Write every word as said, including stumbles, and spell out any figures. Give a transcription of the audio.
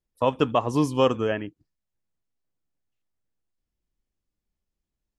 فهو بتبقى حظوظ برضه يعني.